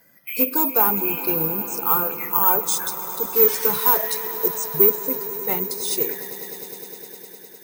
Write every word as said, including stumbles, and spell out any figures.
Thicker bamboo canes are arched to give the hut its basic pent shape.